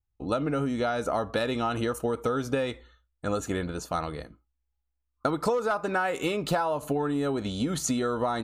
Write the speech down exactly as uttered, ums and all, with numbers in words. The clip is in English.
Let me know who you guys are betting on here for Thursday, and let's get into this final game. And we close out the night in California with U C Irvine